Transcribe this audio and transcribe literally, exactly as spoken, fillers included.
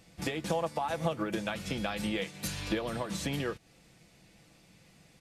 Daytona five hundred in nineteen ninety-eight. Dale Earnhardt Senior